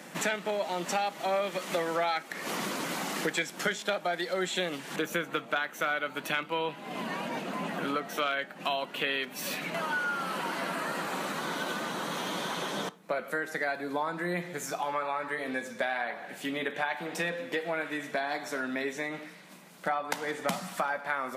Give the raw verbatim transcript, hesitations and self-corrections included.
temple on top of the rock, which is pushed up by the ocean. This is the backside of the temple. It looks like all caves. But first I gotta do laundry. This is all my laundry in this bag. If you need a packing tip, get one of these bags. They're amazing. Probably weighs about five pounds.